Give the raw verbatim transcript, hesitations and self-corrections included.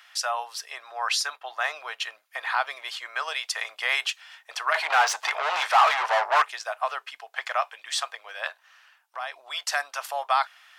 themselves in more simple language and, and having the humility to engage and to recognize that the only value of our work is that other people pick it up and do something with it, right? We tend to fall back